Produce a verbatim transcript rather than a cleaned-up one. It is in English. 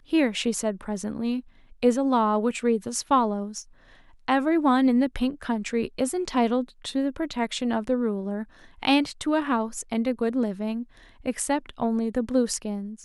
Here, she said presently, is a law which reads as follows. Everyone in the Pink Country is entitled to the protection of the ruler and to a house and a good living, except only the Blueskins.